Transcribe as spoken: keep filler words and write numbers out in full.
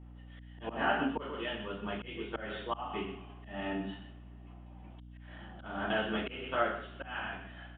And what happened towards the end was my gait was very sloppy, and uh, as my gait started to sag,